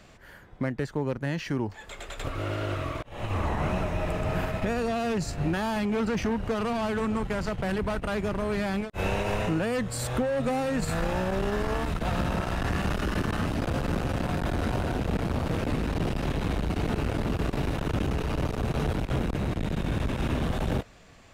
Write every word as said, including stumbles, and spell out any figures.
मेंटेस को करते हैं शुरू। हे गाइस, नया एंगल से शूट कर रहा हूँ, आई डोंट नो कैसा, पहली बार ट्राई कर रहा हूँ ये एंगल। Let's go guys.